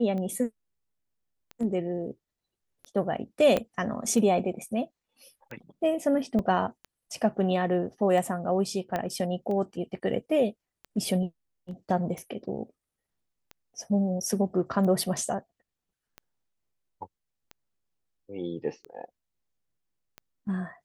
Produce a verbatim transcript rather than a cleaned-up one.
屋に住んでる人がいて、あの、知り合いでですね。はい、で、その人が近くにあるフォー屋さんが美味しいから一緒に行こうって言ってくれて、一緒に行ったんですけど、そう、すごく感動しました。いいですね。はい。